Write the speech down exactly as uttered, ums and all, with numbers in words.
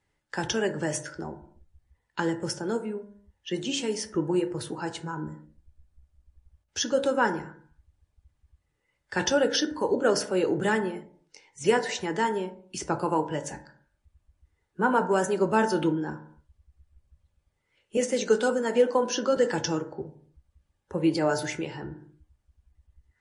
Kaczorek westchnął, ale postanowił, że dzisiaj spróbuje posłuchać mamy. Przygotowania. Kaczorek szybko ubrał swoje ubranie, zjadł śniadanie i spakował plecak. Mama była z niego bardzo dumna. Jesteś gotowy na wielką przygodę, Kaczorku, powiedziała z uśmiechem.